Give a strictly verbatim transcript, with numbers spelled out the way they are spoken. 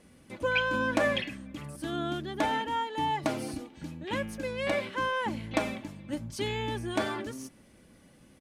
So that I left, so let me hide the tears on the